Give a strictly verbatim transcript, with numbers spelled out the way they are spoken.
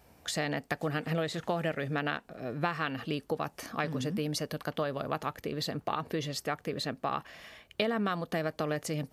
että kun hän, hän oli siis kohderyhmänä vähän liikkuvat aikuiset mm-hmm. ihmiset, jotka toivoivat aktiivisempaa, fyysisesti aktiivisempaa elämää, mutta eivät olleet siihen